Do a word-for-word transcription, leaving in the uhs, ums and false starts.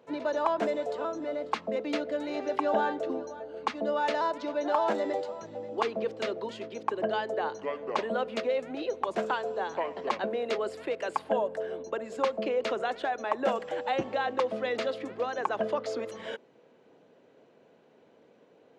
But a minute, a minute, baby, you can leave if you want to. You know I loved you with no limit. What you give to the goose, you give to the gander. But the love you gave me was panda. I mean, it was fake as fuck. But it's okay, cause I tried my luck. I ain't got no friends, just few brothers I fucks with.